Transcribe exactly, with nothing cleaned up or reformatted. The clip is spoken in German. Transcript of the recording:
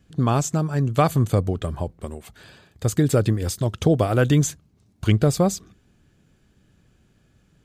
Maßnahmen ein Waffenverbot am Hauptbahnhof. Das gilt seit dem ersten Oktober. Allerdings, bringt das was?